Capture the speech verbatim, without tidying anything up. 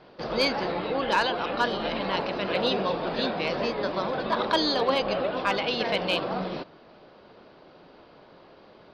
لازم نقول على الأقل إحنا كفنانين موجودين في هذه التظاهرة، ده أقل واجب على أي فنان.